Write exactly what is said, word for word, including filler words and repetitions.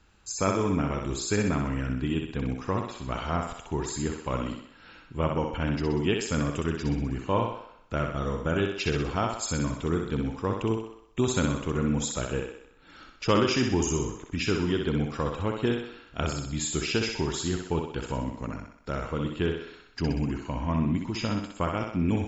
صد و نود و سه نماینده دموکرات و هفت کرسی خالی و با پنجاه و یک سناتور جمهوری‌خواه در برابر چهل و هفت سناتور دموکرات و دو سناتور مستقل. چالشی بزرگ پیش روی دموکرات‌ها که از بیست و شش کرسی خود دفاع می‌کنند، در حالی که جمهوری‌خواهان می‌کوشند فقط نه